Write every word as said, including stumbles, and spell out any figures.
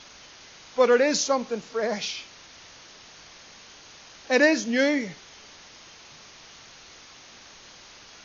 But it is something fresh. It is new.